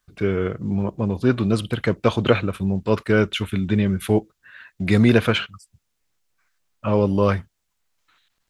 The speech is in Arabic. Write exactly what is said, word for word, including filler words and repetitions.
بت- مناطيد، والناس بتركب تاخد رحلة في المنطاد كده تشوف الدنيا من فوق. جميلة فشخ. اه والله.